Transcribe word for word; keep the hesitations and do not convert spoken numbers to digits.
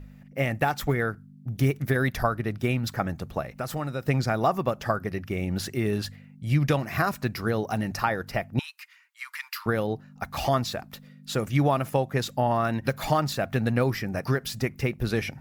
And that's where ga- very targeted games come into play. That's one of the things I love about targeted games is you don't have to drill an entire technique. You can drill a concept. So if you want to focus on the concept and the notion that grips dictate position,